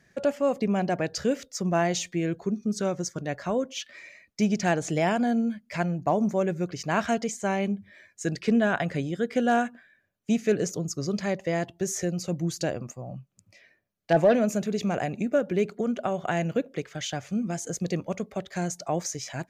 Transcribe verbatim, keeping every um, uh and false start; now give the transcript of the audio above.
Davor, auf die man dabei trifft, zum Beispiel Kundenservice von der Couch, digitales Lernen, kann Baumwolle wirklich nachhaltig sein, sind Kinder ein Karrierekiller, wie viel ist uns Gesundheit wert, bis hin zur Boosterimpfung. Da wollen wir uns natürlich mal einen Überblick und auch einen Rückblick verschaffen, was es mit dem Otto-Podcast auf sich hat.